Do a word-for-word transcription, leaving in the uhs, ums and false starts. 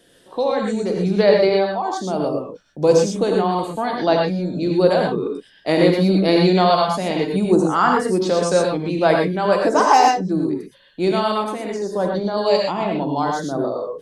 Of course, you, you that damn marshmallow, but you putting on the front like you you whatever. And if you and you know what I'm saying, if you was honest with yourself and be like, you know what, because I had to do it. You know what I'm saying? It's just like, you know what, I am a marshmallow.